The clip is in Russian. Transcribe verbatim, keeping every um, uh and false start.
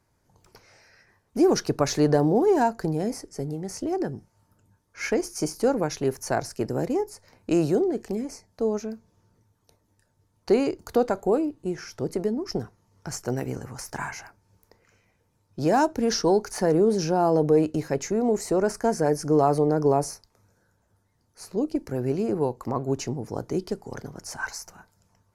Девушки пошли домой, а князь за ними следом. Шесть сестер вошли в царский дворец, и юный князь тоже. «Ты кто такой и что тебе нужно?» – остановил его стража. «Я пришел к царю с жалобой и хочу ему все рассказать с глазу на глаз». Слуги провели его к могучему владыке горного царства.